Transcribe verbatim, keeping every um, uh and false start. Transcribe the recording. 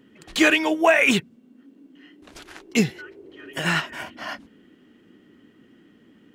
getting away!